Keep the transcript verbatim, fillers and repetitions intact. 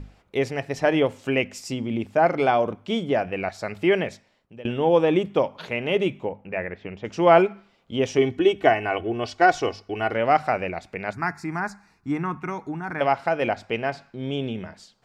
es necesario flexibilizar la horquilla de las sanciones del nuevo delito genérico de agresión sexual, y eso implica en algunos casos una rebaja de las penas máximas y en otro una rebaja de las penas mínimas.